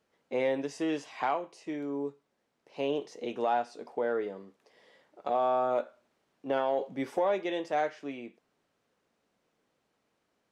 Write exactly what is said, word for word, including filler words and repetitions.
and this is how to paint a glass aquarium. Uh, now, before I get into actually